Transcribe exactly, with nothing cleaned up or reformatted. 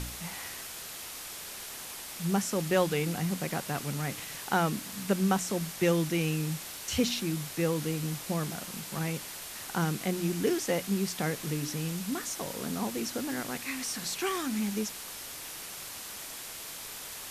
muscle building, I hope I got that one right, um, the muscle building, tissue building hormone, right? Um, and you lose it and you start losing muscle. And all these women are like, I was so strong, I had these